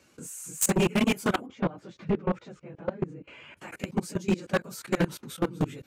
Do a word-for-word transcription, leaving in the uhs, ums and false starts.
se někde něco naučila, což tady bylo v České televizi, tak teď musím říct, že to jako skvělým způsobem zúžit.